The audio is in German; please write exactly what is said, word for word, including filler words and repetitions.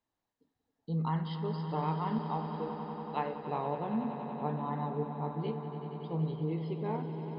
Im Anschluss daran auch für Ralph Lauren, Banana Republic, Tommy Hilfiger